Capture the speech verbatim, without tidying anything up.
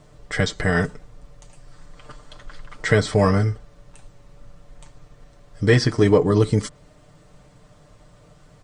transparent, transform him, and basically what we're looking for